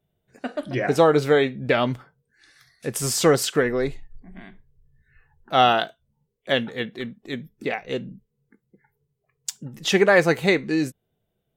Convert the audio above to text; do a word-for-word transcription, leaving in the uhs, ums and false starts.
Yeah. His art is very dumb. It's sort of scriggly. Mm-hmm. Uh, and it, it, it, yeah, it, Shigenai is like, hey, is,